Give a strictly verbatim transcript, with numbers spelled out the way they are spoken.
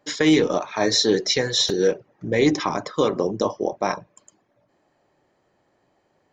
菲尔还是天使梅塔特隆的伙伴。